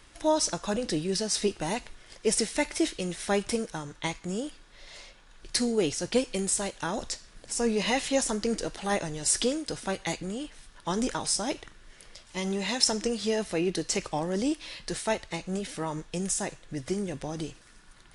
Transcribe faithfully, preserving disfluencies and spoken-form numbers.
Menopause, according to users' feedback, is effective in fighting um, acne two ways, okay, inside out. So you have here something to apply on your skin to fight acne on the outside, and you have something here for you to take orally to fight acne from inside within your body.